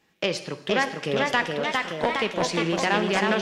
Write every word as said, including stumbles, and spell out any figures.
estructura, estructura que, que, que, que posibilitarà un diagnòstic